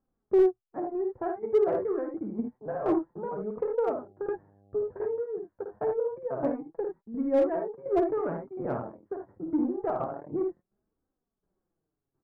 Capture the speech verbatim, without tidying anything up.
And tiny like ready. No, no, you cannot. But I lose the halo behind. The Orangi like a ranky eyes. Ding die.